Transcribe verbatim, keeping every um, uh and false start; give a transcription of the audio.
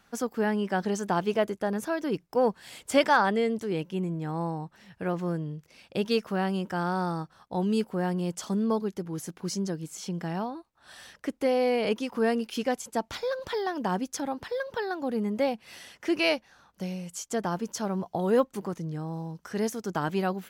그래서 고양이가 그래서 나비가 됐다는 설도 있고 제가 아는 또 얘기는요. 여러분 애기 고양이가 어미 고양이의 젖 먹을 때 모습 보신 적 있으신가요? 그때 애기 고양이 귀가 진짜 팔랑팔랑 나비처럼 팔랑팔랑 거리는데 그게 네 진짜 나비처럼 어여쁘거든요. 그래서도 나비라고